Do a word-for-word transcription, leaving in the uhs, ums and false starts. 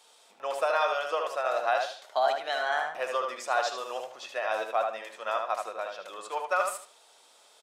نهصد و نود و نه هزار و نهصد و نود و هشت پاک به من. هزار و دویست و هشتاد و نه کوچکترین عدد فقط نمیتونم. هفتصد و پنج درست گفتم.